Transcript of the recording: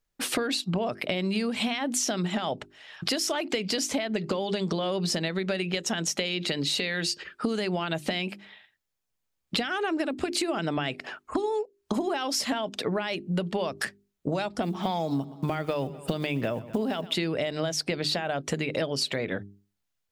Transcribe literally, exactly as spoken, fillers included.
first book, and you had some help, just like they just had the Golden Globes and everybody gets on stage and shares who they want to thank. John, I'm going to put you on the mic. Who who else helped write the book, Welcome Home, Margot Flamingo? Who helped you? And let's give a shout out to the illustrator.